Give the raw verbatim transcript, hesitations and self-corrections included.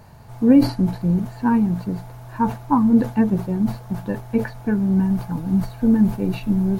Recently, scientists have found evidence of the experimental instrumentation